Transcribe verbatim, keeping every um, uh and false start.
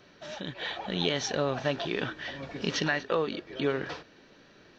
Yes, oh, thank you. It's nice. Oh, you're